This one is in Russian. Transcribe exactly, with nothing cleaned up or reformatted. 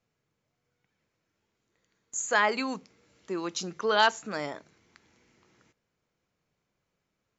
салют ты очень классная